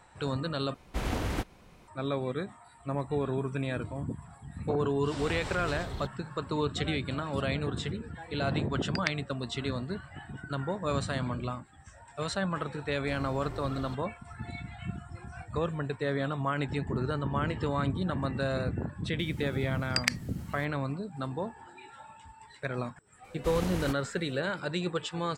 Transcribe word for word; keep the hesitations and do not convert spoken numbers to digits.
வந்து நல்ல நல்ல ஒரு நமக்கு ஒரு உறுதுணையாக இருக்கும். இப்போ ஒரு ஒரு ஒரு ஏக்கரால் பத்துக்கு பத்து ஒரு செடி வைக்கணும்னா ஒரு ஐநூறு செடி இல்லை அதிகபட்சமாக ஐநூற்றம்பது செடி வந்து நம்ம விவசாயம் பண்ணலாம். விவசாயம் பண்ணுறதுக்கு தேவையான உரத்தை வந்து நம்ம கவர்மெண்ட்டு தேவையான மானியத்தையும் கொடுக்குது. அந்த மானியத்தை வாங்கி நம்ம அந்த செடிக்கு தேவையான பயனை வந்து நம்ம பெறலாம். இப்போ வந்து இந்த நர்சரியில் அதிகபட்சமாக